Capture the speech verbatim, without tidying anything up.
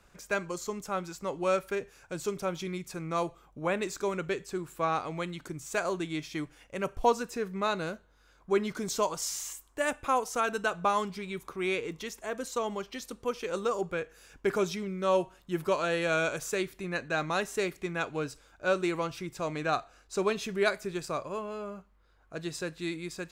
extent, but sometimes it's not worth it, and sometimes you need to know when it's going a bit too far and when you can settle the issue in a positive manner, when you can sort of step outside of that boundary you've created just ever so much, just to push it a little bit, because you know you've got a, uh, a safety net there. My safety net was, earlier on she told me that, so when she reacted just like, oh, I just said, you, you said